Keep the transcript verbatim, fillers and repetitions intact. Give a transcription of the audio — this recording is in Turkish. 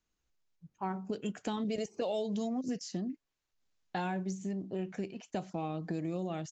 Farklı ırktan birisi olduğumuz için eğer bizim ırkı ilk defa görüyorlarsa